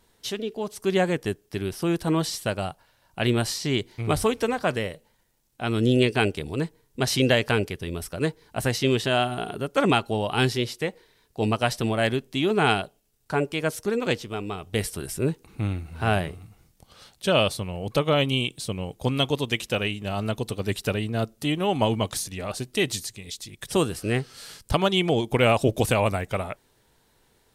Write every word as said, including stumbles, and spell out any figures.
一緒にこう作り上げていってる、そういう楽しさがありますし、うんまあ、そういった中であの人間関係もね、まあ、信頼関係といいますかね、朝日新聞社だったらまあこう安心してこう任せてもらえるっていうような関係が作れるのが一番まあベストですね、うんはい、じゃあそのお互いにそのこんなことできたらいいな、あんなことができたらいいなっていうのをまあうまくすり合わせて実現していくと。そうですね。たまにもうこれは方向性合わないから